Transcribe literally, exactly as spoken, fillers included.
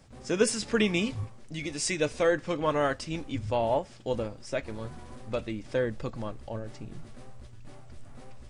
So this is pretty neat. You get to see the third Pokemon on our team evolve. Well, the second one, but the third Pokemon on our team.